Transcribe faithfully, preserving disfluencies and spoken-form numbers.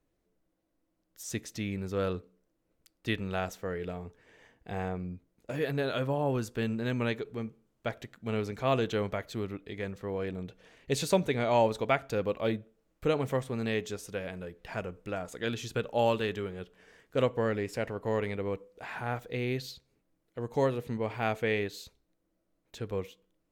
sixteen as well. Didn't last very long. Um, I, and then I've always been, and then when I got, went back to, when I was in college, I went back to it again for a while, and it's just something I always go back to. But I put out my first one in age yesterday, and I had a blast. Like, I literally spent all day doing it. Got up early, started recording at about half eight. I recorded it from about half eight to about